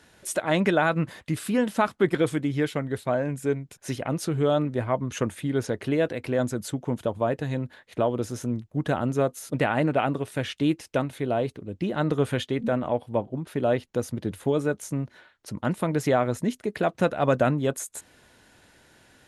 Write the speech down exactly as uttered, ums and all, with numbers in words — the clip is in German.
eingeladen, die vielen Fachbegriffe, die hier schon gefallen sind, sich anzuhören. Wir haben schon vieles erklärt, erklären es in Zukunft auch weiterhin. Ich glaube, das ist ein guter Ansatz. Und der ein oder andere versteht dann vielleicht oder die andere versteht dann auch, warum vielleicht das mit den Vorsätzen zum Anfang des Jahres nicht geklappt hat, aber dann jetzt